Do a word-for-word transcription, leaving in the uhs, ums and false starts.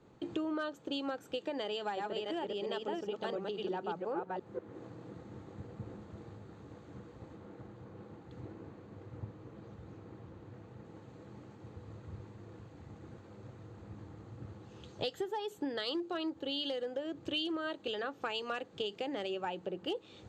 Two marks three marks கேட்க நிறைய வாய்ப்பு இருக்கு. அது என்ன அப்படின்னு சொல்லிட்டு நம்ம டீடைலா பார்ப்போம். எக்ஸசைஸ் நைன் பாயிண்ட் த்ரீல இருந்து த்ரீ மார்க் இல்லைனா ஃபைவ் மார்க் கேட்க நிறைய வாய்ப்பு இருக்கு.